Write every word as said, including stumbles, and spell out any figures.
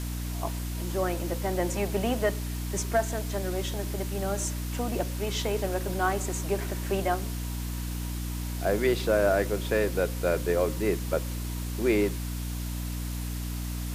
of enjoying independence. You believe that this present generation of Filipinos truly appreciate and recognize this gift of freedom? I wish uh, I could say that uh, they all did, but we